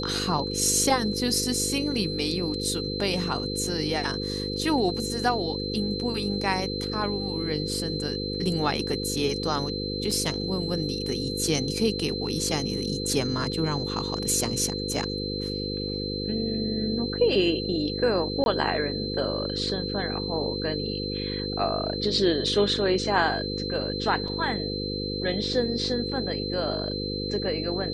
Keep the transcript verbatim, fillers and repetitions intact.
好像就是心里没有准备好这样，就我不知道我应不应该踏入人生的另外一个阶段，我就想问问你的意见，你可以给我一下你的意见吗？就让我好好的想想这样。嗯，我可以以一个过来人的身份，然后跟你呃，就是说说一下这个转换人生身份的一个这个一个问